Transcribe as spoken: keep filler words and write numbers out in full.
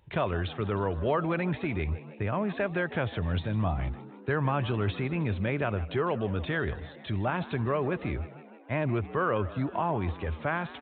Colors for their award-winning seating, they always have their customers in mind. Their modular seating is made out of durable materials to last and grow with you. And with Burrow, you always get fast,